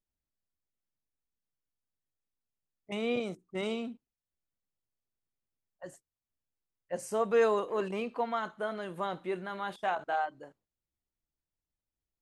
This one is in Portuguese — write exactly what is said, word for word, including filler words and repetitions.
Sim, sim. É é sobre o, o Lincoln matando o vampiro na machadada.